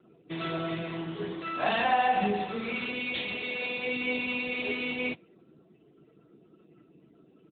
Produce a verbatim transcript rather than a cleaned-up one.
At his feet.